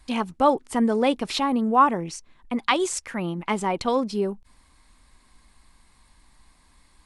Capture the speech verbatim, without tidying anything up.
to have boats on the Lake of Shining Waters, and ice cream, as I told you.